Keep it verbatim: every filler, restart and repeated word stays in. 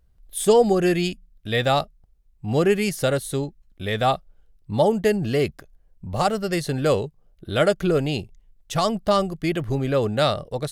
त्सो मोरिరీ లేదా మొరిరీ సరస్సు లేదా మౌంటెన్ లేక్ భారతదేశంలో లడఖ్ లోని చాంగ్థాంగ్ పీఠభూమిలో ఉన్న ఒక